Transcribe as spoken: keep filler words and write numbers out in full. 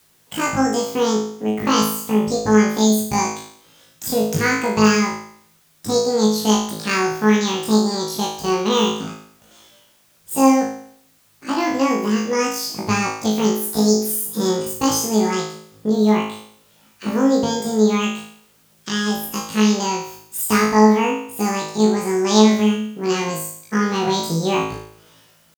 couple different requests from people on Facebook to talk about taking a trip to California or taking a trip to America. So, I don't know that much about different states, and especially like New York. I've only been to New York as a kind of stopover, so like it was a layover when I was on my way to Europe.